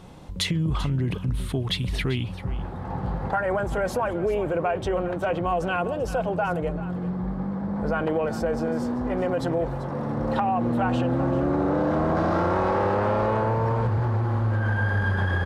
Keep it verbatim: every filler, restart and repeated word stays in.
two hundred forty-three. Apparently it went through a slight weave at about two hundred thirty miles an hour, but then it settled down again. As Andy Wallace says, in his inimitable, calm fashion.